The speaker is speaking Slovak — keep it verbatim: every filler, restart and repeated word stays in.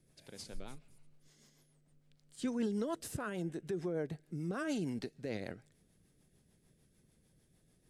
pre seba. You will not find the word mind there.